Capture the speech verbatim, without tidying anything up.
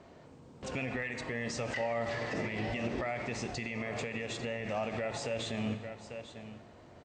It's been a great experience so far. I mean, getting to practice at T D Ameritrade yesterday, the autograph session.